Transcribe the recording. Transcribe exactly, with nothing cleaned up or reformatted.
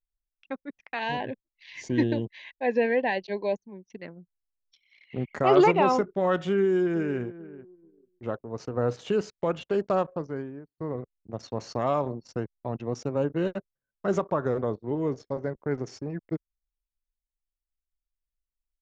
É muito caro. Sim. Mas é verdade, eu gosto muito de cinema. Em Mas casa você legal. pode, já que você vai assistir, você pode tentar fazer isso na sua sala, não sei onde você vai ver, mas apagando as luzes, fazendo coisa simples.